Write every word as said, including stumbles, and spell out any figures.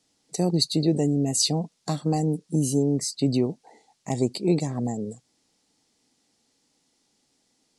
Du studio d'animation Harman Ising Studio avec Hugh Harman.